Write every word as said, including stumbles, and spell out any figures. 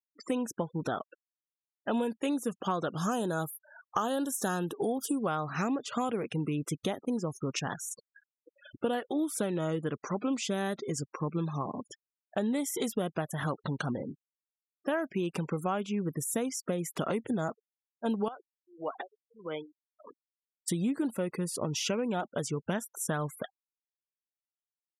things bottled up. And when things have piled up high enough, I understand all too well how much harder it can be to get things off your chest. But I also know that a problem shared is a problem halved, and this is where BetterHelp can come in. Therapy can provide you with a safe space to open up and work through whatever's weighing you down, so you can focus on showing up as your best self